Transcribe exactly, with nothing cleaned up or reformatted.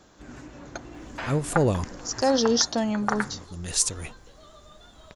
I will follow. Скажи что-нибудь. The mystery.